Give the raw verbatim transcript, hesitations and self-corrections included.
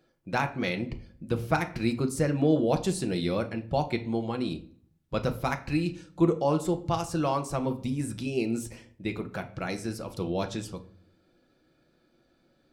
That meant the factory could sell more watches in a year and pocket more money. But the factory could also pass along some of these gains. They could cut prices of the watches for